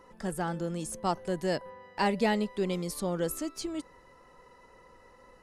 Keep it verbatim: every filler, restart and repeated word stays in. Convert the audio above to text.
kazandığını ispatladı. Ergenlik dönemi sonrası tüm